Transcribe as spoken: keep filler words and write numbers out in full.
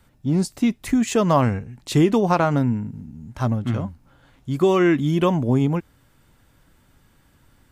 인스티튜셔널, 제도화라는 단어죠. 음. 이걸 이런 모임을